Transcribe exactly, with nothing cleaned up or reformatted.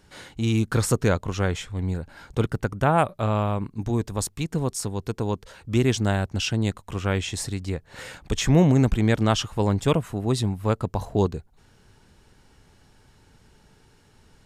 и красоты окружающего мира, только тогда э, будет воспитываться вот это вот бережное отношение к окружающей среде. Почему мы, например, наших волонтеров вывозим в эко-походы?